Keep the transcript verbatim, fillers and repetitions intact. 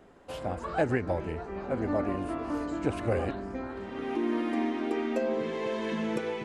Staff, everybody, everybody is just great.